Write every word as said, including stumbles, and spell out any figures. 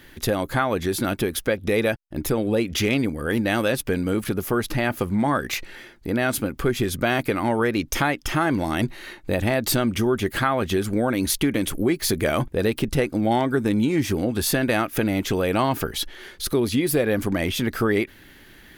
We tell colleges not to expect data until late January. Now that's been moved to the first half of March. The announcement pushes back an already tight timeline that had some Georgia colleges warning students weeks ago that it could take longer than usual to send out financial aid offers. Schools use that information to create